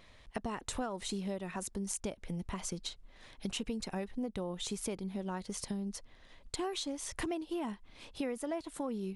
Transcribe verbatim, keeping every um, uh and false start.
About twelve she heard her husband's step in the passage, and tripping to open the door, she said in her lightest tones, "Tertius, come in here. Here is a letter for you."